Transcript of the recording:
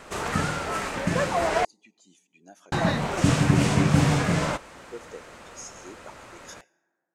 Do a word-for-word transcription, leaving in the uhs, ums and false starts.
constitutifs d'une infraction peuvent être précisés par un décret.